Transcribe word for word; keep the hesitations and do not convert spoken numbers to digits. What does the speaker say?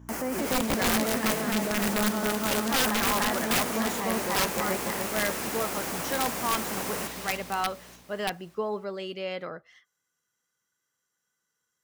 所以这个你们没有看到的然后然后然后然后where people have some journal prompts and what you should write about, whether that be goal related or